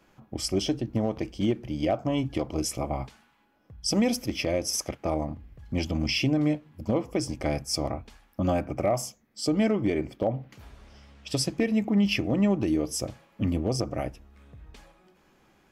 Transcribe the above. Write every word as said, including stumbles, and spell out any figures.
услышать от него такие приятные и теплые слова. Самир встречается с Карталом. Между мужчинами вновь возникает ссора. Но на этот раз Самир уверен в том, что сопернику ничего не удается у него забрать.